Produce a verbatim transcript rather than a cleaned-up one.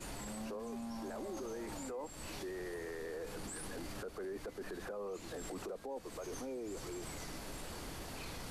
Yo laburo de esto, de, de ser periodista especializado en cultura pop, en varios medios,